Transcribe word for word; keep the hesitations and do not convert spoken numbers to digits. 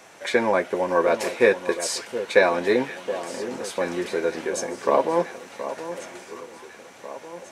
like the one we're about to hit that's challenging. And this one usually doesn't give us any problem.